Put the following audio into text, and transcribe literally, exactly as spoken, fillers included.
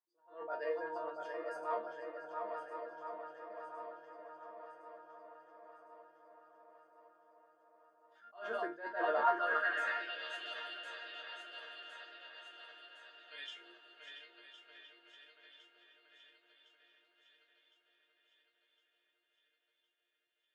أربع دقايق زي ما أنا بسمعه. اه شفت الداتا اللي بعتها